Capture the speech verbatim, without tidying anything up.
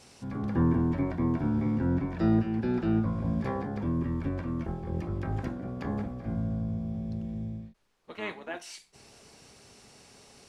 Okay, well that's